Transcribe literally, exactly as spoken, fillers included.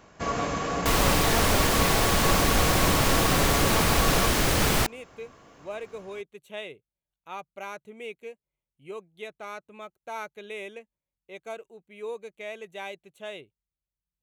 चयनित वर्ग होइत छै आ प्राथमिक योग्यतात्मकताक लेल एकर उपयोग कयल जाइत छै।